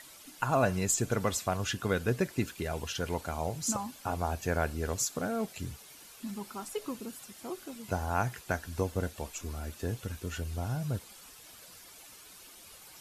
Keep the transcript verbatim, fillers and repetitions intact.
Ale nie ste trebárs fanúšikovia detektívky alebo Sherlocka Holmesa no. a máte radi rozprávky. Nebo klasiku proste celkovo. Tak, tak dobre počúvajte, pretože máme